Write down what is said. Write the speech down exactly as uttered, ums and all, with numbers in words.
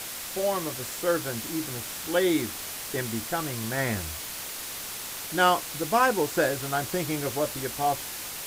form of a servant, even a slave, in becoming man. Now, the Bible says, and I'm thinking of what the Apostle